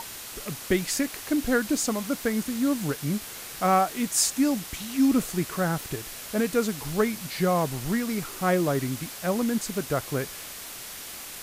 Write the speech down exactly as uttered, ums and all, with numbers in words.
basic compared to some of the things that you have written, uh, it's still beautifully crafted, and it does a great job really highlighting the elements of a ducklet